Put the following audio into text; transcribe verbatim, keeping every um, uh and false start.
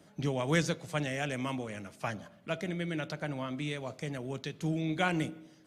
ndio waweze kufanya yale mambo yanafanya. Lakini mimi nataka niwaambie Wakenya wote tuungane